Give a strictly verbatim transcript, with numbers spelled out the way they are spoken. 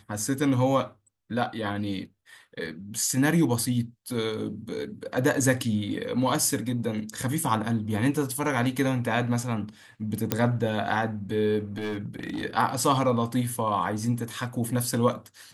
حسيت ان هو لا يعني آه، سيناريو بسيط، آه، ب- بأداء ذكي، مؤثر جدا، خفيف على القلب. يعني انت تتفرج عليه كده وانت قاعد مثلا بتتغدى، قاعد ب... ب... ب... سهرة لطيفة، عايزين تضحكوا في نفس الوقت.